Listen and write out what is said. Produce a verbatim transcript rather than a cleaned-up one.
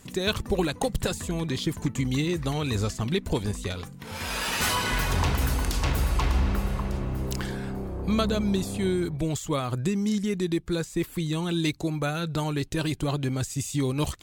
pour la cooptation des chefs coutumiers dans les assemblées provinciales. Madame, Messieurs, bonsoir. Des milliers de déplacés fuyant les combats dans le territoire de Massissi au Nord